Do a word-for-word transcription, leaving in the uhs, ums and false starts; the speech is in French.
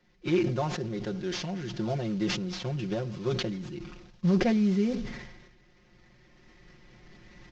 Et dans cette méthode de champ, justement, on a une définition du verbe vocaliser. Vocaliser,